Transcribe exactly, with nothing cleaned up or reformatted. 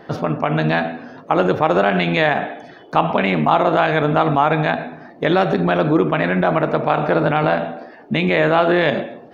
Investment பண்ணுங்கள். அல்லது ஃபர்தராக நீங்கள் கம்பெனி மாறுறதாக இருந்தால் மாறுங்க. எல்லாத்துக்கும் மேலே குரு பன்னிரெண்டாம் இடத்தை பார்க்கறதுனால நீங்கள் ஏதாவது